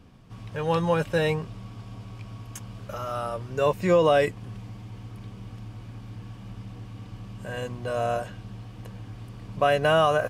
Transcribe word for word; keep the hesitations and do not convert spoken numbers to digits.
And one more thing, um, no fuel light, and uh, by now that